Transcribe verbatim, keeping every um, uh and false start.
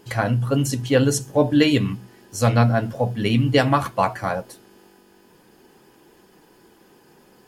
Kein prinzipielles Problem, sondern ein Problem der Machbarkeit.